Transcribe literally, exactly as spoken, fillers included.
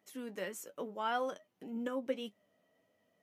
through this while nobody